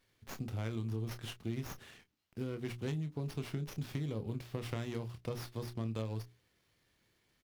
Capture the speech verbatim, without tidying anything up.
letzten Teil unseres Gesprächs. Äh, wir sprechen über unsere schönsten Fehler und wahrscheinlich auch das, was man daraus